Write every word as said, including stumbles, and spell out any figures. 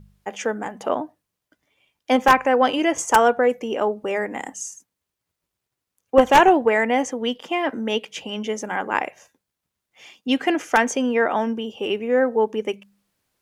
detrimental. In fact, I want you to celebrate the awareness. Without awareness, we can't make changes in our life. You confronting your own behavior will be the